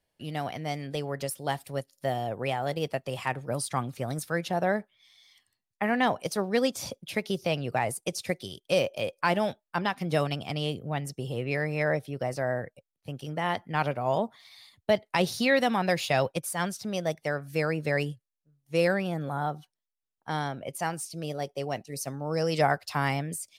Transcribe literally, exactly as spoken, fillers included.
you know, and then they were just left with the reality that they had real strong feelings for each other. I don't know. It's a really t- tricky thing, you guys. It's tricky. It, it, I don't, I'm not condoning anyone's behavior here. If you guys are thinking that, not at all. But I hear them on their show. It sounds to me like they're very, very, very in love. Um, it sounds to me like they went through some really dark times.